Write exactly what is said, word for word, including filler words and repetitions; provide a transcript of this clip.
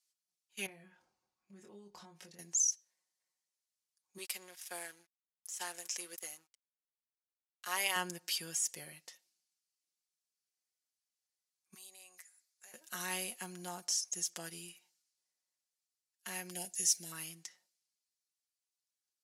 Here, with all confidence, we can affirm silently within, I am the pure spirit, meaning that I am not this body, I am not this mind,